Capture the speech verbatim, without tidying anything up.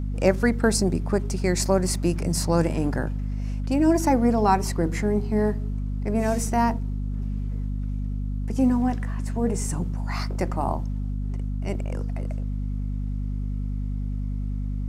Every person be quick to hear, slow to speak, and slow to anger. Do you notice I read a lot of scripture in here? Have you noticed that? But you know what? God's word is so practical. And